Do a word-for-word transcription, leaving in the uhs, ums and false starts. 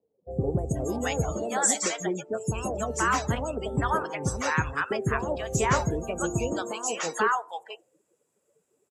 Tụi mày thử mày thử nhớ lại xem là những chuyện trong tao hay những tiếng nói mà các làm hả mấy thằng chơi cháo, có chuyện gần đây chuyện tao còn cái